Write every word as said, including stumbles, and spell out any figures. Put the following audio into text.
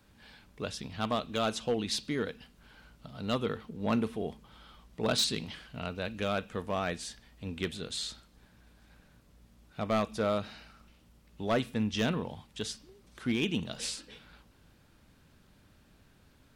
blessing. How about God's Holy Spirit? Uh, another wonderful blessing uh, that God provides and gives us. How about uh, life in general, just creating us?